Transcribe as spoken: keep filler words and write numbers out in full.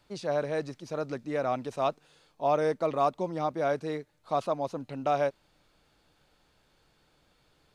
शहर है जिसकी सरहद लगती है ईरान के साथ, और कल रात को हम यहाँ पे आए थे। खासा मौसम ठंडा है।